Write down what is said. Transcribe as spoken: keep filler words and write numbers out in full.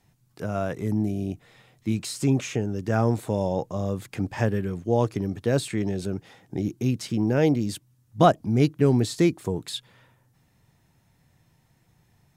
uh, in the the extinction, the downfall of competitive walking and pedestrianism in the eighteen nineties. But make no mistake, folks,